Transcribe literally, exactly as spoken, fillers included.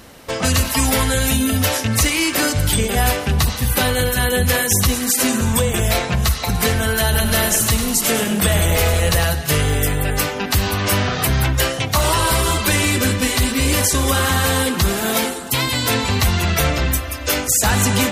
But if you wanna leave, take good care. Hope you find a lot of nice things to wear, but then a lot of nice things turn bad out there. Oh baby, baby, it's a wide world. It's hard to get